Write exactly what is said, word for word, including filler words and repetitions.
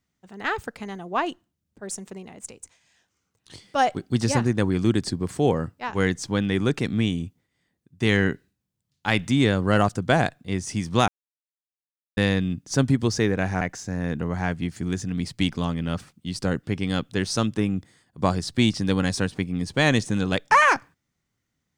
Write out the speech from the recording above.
of an African and a white person for the United States. But which is yeah. something that we alluded to before, yeah. where it's when they look at me, their idea right off the bat is he's black. And some people say that I have accent or what have you. If you listen to me speak long enough, you start picking up there's something about his speech. And then when I start speaking in Spanish, then they're like, ah,